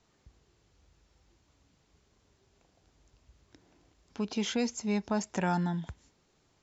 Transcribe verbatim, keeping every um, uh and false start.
путешествие по странам